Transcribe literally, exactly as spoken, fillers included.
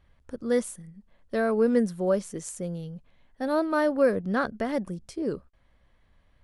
But listen, there are women's voices singing, and on my word, not badly too.